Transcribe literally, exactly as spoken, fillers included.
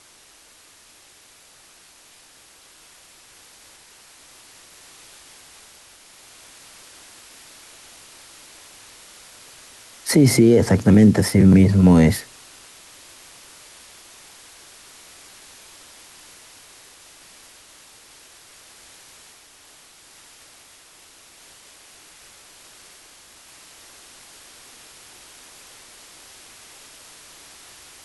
Sí, sí, exactamente así mismo es.